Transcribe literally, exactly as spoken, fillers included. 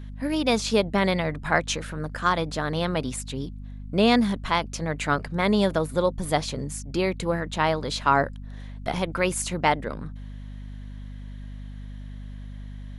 Hurried as she had been in her departure from the cottage on Amity Street, Nan had packed in her trunk many of those little possessions dear to her childish heart that had graced her bedroom.